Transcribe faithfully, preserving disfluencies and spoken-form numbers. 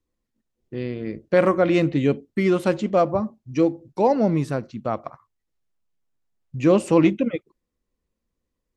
Eh, perro caliente, yo pido salchipapa, yo como mi salchipapa. Yo solito me...